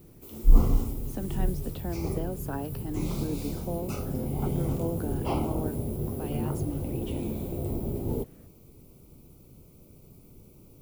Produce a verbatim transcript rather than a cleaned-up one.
Sometimes the term Zalesye can include the whole Upper Volga and Lower Klyazma region.